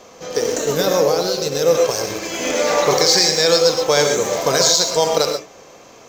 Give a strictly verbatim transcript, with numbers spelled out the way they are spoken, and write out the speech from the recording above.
Viene a robarle el dinero al pueblo, porque ese dinero es del pueblo, con eso se compra